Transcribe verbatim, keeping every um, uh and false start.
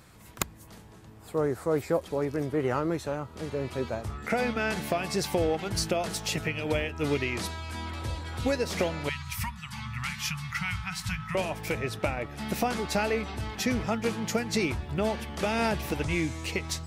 Three, three shots while you've been videoing me, so I ain't doing too bad. Crowman finds his form and starts chipping away at the woodies. With a strong wind from the wrong direction, Crow has to graft for his bag. The final tally, two hundred and twenty. Not bad for the new kit.